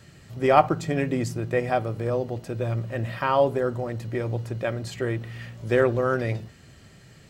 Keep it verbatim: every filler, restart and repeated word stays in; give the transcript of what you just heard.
The opportunities that they have available to them and how they're going to be able to demonstrate their learning.